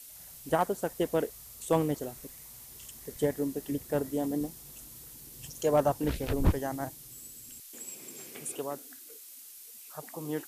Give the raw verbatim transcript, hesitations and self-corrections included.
जा तो सकते पर सॉन्ग नहीं चला सकते। तो चैट रूम पे क्लिक कर दिया मैंने। उसके बाद अपने चैट रूम पे जाना है। उसके बाद आपको म्यूट